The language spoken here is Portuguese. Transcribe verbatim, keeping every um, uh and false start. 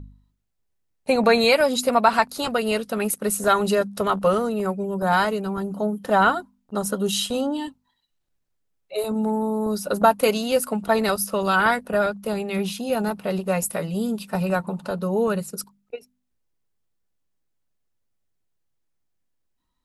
Tem o banheiro, a gente tem uma barraquinha banheiro também, se precisar um dia tomar banho em algum lugar e não a encontrar. Nossa duchinha. Temos as baterias com painel solar para ter a energia, né? Para ligar Starlink, carregar computador, essas coisas.